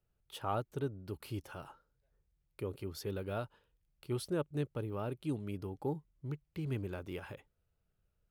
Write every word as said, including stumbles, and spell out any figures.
छात्र दुखी था क्योंकि उसे लगा कि उसने अपने परिवार की उम्मीदों को मिट्टी में मिला दिया है।